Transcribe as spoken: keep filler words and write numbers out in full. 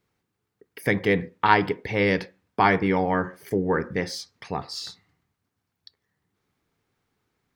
thinking I get paid by the hour for this class.